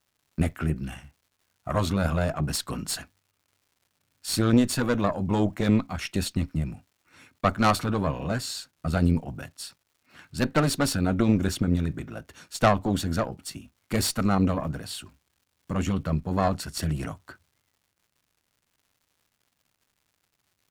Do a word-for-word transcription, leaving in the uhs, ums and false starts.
Neklidné, rozlehlé a bez konce. Silnice vedla obloukem až těsně k němu. Pak následoval les a za ním obec. Zeptali jsme se na dům, kde jsme měli bydlet. Stál kousek za obcí. Kestr nám dal adresu. Prožil tam po válce celý rok.